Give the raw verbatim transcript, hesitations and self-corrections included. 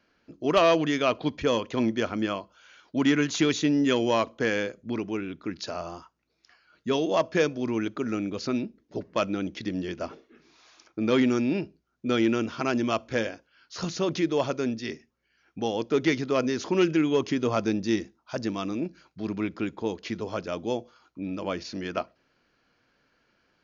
오라 우리가 굽혀 경배하며 우리를 지으신 여호와 앞에 무릎을 꿇자. 여호와 앞에 무릎을 꿇는 것은 복받는 길입니다. 너희는 너희는 하나님 앞에 서서 기도하든지 뭐 어떻게 기도하든지 손을 들고 기도하든지 하지만은 무릎을 꿇고 기도하자고 나와 있습니다.